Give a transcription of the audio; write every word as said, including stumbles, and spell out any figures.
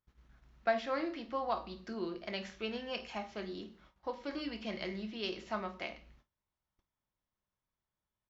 By showing people what we do and explaining it carefully, hopefully we can alleviate some of that.